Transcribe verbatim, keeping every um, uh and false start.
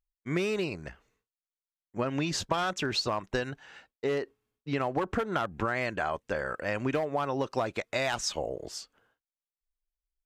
Meaning, when we sponsor something, it, you know, we're putting our brand out there, and we don't want to look like assholes.